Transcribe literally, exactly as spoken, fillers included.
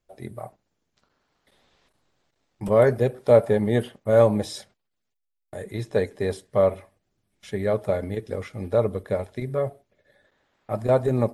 kārtībā. Vai deputātiem ir vēlmes izteikties par šī jautājuma iekļaušanu darba kārtībā? Atgādinu,